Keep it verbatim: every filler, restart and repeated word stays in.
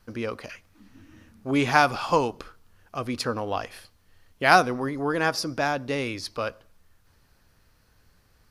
and be okay. We have hope of eternal life. Yeah, we're, we're going to have some bad days, but